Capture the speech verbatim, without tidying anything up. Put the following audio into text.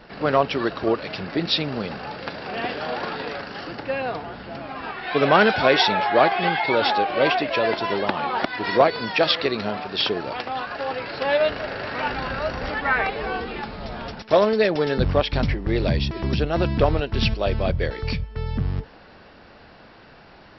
went on to record a convincing win. Good girl. For the minor placings, Wrighton and Callista raced each other to the line, with Wrighton just getting home for the silver. Following their win in the cross-country relays, it was another dominant display by Berwick.